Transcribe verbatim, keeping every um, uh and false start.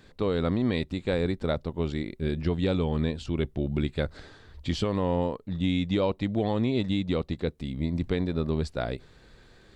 E la mimetica è ritratto così, eh, giovialone su Repubblica. Ci sono gli idioti buoni e gli idioti cattivi, dipende da dove stai.